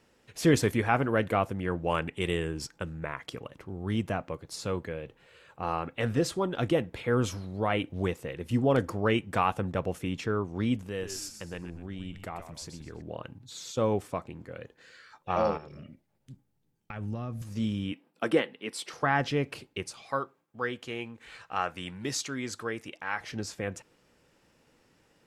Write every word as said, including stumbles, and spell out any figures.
Seriously, if you haven't read Gotham Year One, it is immaculate. Read that book. It's so good. Um, and this one, again, pairs right with it. If you want a great Gotham double feature, read this and then read Gotham City Year One. So fucking good. Um, I love the, again, it's tragic. It's heartbreaking. Uh, the mystery is great. The action is fantastic.